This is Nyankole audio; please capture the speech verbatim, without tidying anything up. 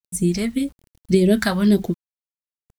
ziirebe reero akabona ku